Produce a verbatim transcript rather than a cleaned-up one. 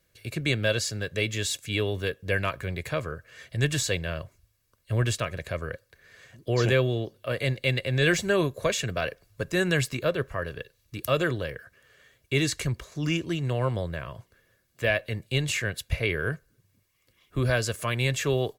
It could be a medicine that they just feel that they're not going to cover, and they'll just say no, and we're just not going to cover it. Or sure. they will, uh, and, and, and there's no question about it. But then there's the other part of it, the other layer. It is completely normal now that an insurance payer who has a financial